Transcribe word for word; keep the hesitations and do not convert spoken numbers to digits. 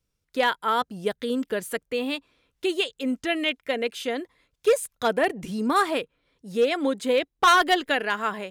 کیا آپ یقین کر سکتے ہیں کہ یہ انٹرنیٹ کنکشن کس قدر دھیما ہے؟ یہ مجھے پاگل کر رہا ہے!